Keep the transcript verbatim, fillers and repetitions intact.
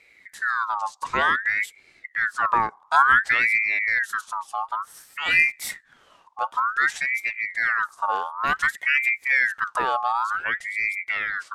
Promise is that you're energizing the ancestors for the fate. The conditions that you get are just getting used to them as much as it's there.